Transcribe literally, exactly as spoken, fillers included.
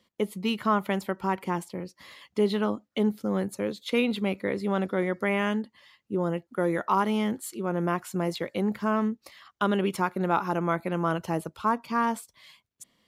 It's the conference for podcasters, digital influencers, change makers. You want to grow your brand. You want to grow your audience. You want to maximize your income. I'm going to be talking about how to market and monetize a podcast.